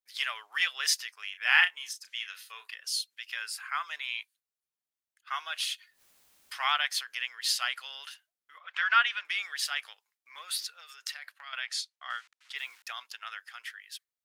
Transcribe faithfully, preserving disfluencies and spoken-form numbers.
you know, realistically, that needs to be the focus, because how many, how much products are getting recycled? They're not even being recycled. Most of the tech products are getting dumped in other countries.